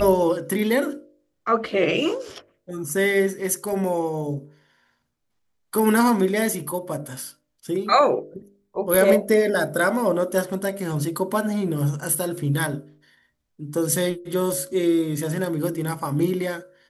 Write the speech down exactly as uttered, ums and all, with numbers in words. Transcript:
thriller. Ok. Entonces es como, como una familia de psicópatas, ¿sí? Oh, ok. Obviamente la trama o no te das cuenta que son psicópatas y no hasta el final. Entonces ellos eh, se hacen amigos de una familia.